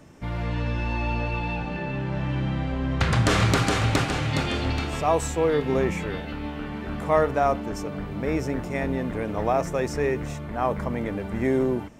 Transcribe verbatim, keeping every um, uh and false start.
South Sawyer Glacier carved out this amazing canyon during the last ice age, now coming into view.